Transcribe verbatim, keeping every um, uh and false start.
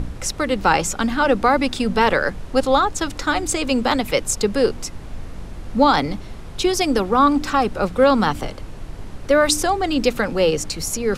Expert advice on how to barbecue better with lots of time-saving benefits to boot. one. Choosing the wrong type of grill method. There are so many different ways to sear